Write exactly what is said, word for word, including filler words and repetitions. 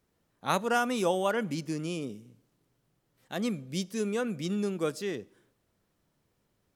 아브라함이 여호와를 믿으니, 아니 믿으면 믿는 거지